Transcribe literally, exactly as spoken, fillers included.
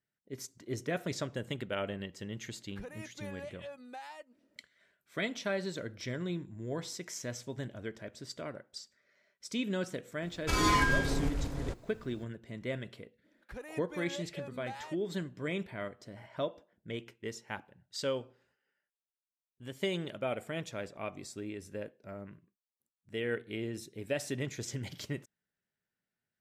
it's it's definitely something to think about, and it's an interesting interesting way to go. Franchises are generally more successful than other types of startups. Steve notes that franchises are well suited to pivot quickly when the pandemic hit. Corporations can provide tools and brainpower to help make this happen. So the thing about a franchise, obviously, is that um, there is a vested interest in making it.